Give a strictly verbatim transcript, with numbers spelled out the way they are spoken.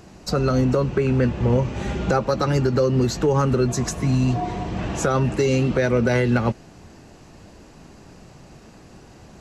Saan lang yung down payment mo? Dapat ang i-down mo is two hundred sixty something, pero dahil naka